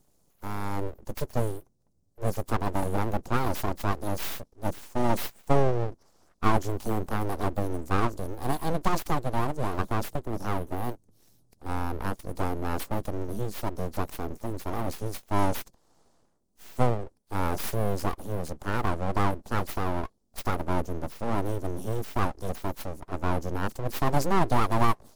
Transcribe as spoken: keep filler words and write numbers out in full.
um, particularly with a couple of the younger players. So I thought this the first full Origin campaign that they've been involved in, and it, and it does take it out of you. Like I was speaking with Harry Grant um, after the game last week, and he said the exact same thing. So that was his first full uh, series that he was a part of, although he played for State of Origin before, and even he felt the effects of, of Origin afterwards. So there's no doubt that, that